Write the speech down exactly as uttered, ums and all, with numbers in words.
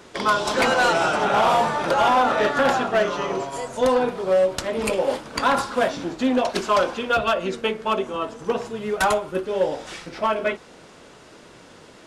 There aren't oppressive regimes all over the world anymore. Ask questions, do not be silent, do not let his big bodyguards rustle you out of the door and try to make